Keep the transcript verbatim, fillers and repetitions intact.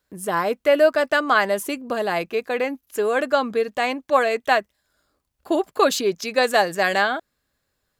जायते लोक आतां मानसीक भलायकेकडेन चड गंभीरतायेन पळयतात. खूब खोशयेची गजाल, जाणा?